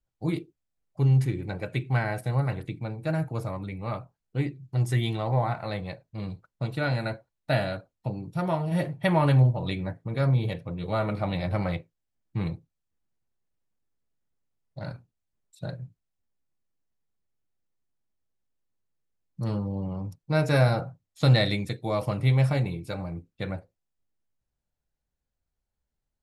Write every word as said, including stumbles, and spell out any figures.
อุ้ยคุณถือหนังกระติกมาแสดงว่าหนังกระติกมันก็น่ากลัวสำหรับลิงว่าเฮ้ยมันจะยิงเราเปล่าวะอะไรเงี้ยอืมผมคิดว่าอย่างนั้นนะแต่ผมถ้ามองให้ให้มองในมุมของลิงนะมันก็มีเหตุผลอยู่ว่ามันทำอย่างนั้นทำไมอืมอ่าใช่อืมน่าจะส่วนใหญ่ลิงจะกลัวคนที่ไม่ค่อยหนีจากมันเก็ตไหม